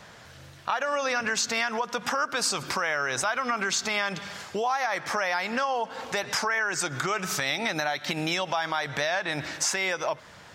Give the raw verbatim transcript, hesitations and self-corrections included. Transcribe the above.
I don't really understand what the purpose of prayer is. I don't understand why I pray. I know that prayer is a good thing and that I can kneel by my bed and say a